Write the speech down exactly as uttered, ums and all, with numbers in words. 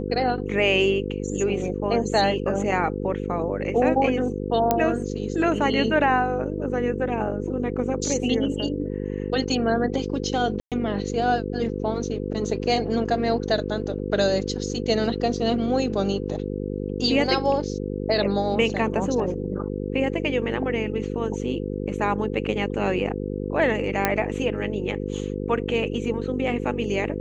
creo. Rake, Luis Sí, Fonsi, o exacto. sea, por favor, esa Uh, es Luis los, Fonsi, los años sí. dorados, los años dorados, una cosa preciosa. Sí, últimamente he escuchado demasiado a Luis Fonsi. Pensé que nunca me iba a gustar tanto, pero de hecho sí tiene unas canciones muy bonitas y una Fíjate, voz me hermosa, encanta su hermosa. voz. Fíjate que yo me enamoré de Luis Fonsi, estaba muy pequeña todavía. Bueno, era, era, sí, era una niña, porque hicimos un viaje familiar